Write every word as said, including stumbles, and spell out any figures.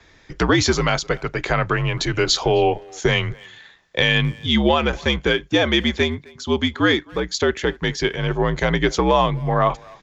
the racism aspect that they kind of bring into this whole thing. And you want to think that, yeah, maybe things will be great, like Star Trek makes it, and everyone kind of gets along more often